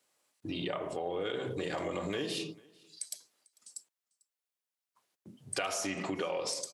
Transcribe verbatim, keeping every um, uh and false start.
Jawohl. Nee, haben wir noch nicht. Das sieht gut aus.